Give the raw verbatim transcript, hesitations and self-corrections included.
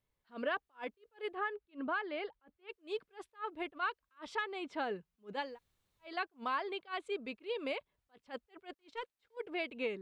हमरा पार्टी परिधान किनबा लेल एतेक नीक प्रस्ताव भेटबाक आशा नहि छल मुदा लाल स्टाइलक माल निकासी बिक्रीमे पचहत्तरि प्रतिशत छूट भेटि गेल।